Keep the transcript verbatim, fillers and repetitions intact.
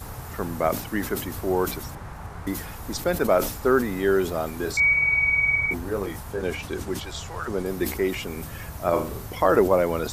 from about three fifty-four to he, he spent about thirty years on this. He really finished it, which is sort of an indication of part of what I want to